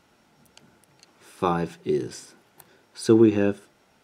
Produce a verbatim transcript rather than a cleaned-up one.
five is. So we have